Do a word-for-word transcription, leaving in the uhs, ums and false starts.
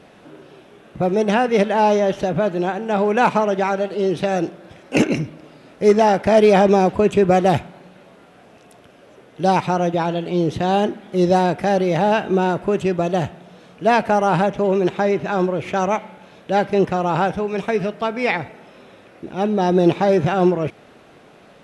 فمن هذه الآية استفدنا أنه لا حرج على الإنسان إذا كره ما كتب له، لا حرج على الإنسان إذا كره ما كتب له، لا كراهته من حيث أمر الشرع، لكن كراهته من حيث الطبيعة. أما من حيث أمر